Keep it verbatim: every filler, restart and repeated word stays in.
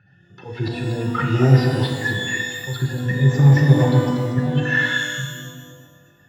Professionnel, privé, je pense que c'est intéressant, c'est important.